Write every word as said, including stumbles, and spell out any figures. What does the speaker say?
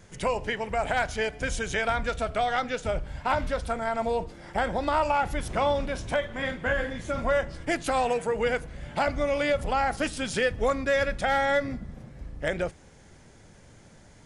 I've told people about that's it, this is it, I'm just a dog, I'm just a, I'm just an animal, and when my life is gone, just take me and bury me somewhere. It's all over with. I'm gonna live life, this is it, one day at a time, and a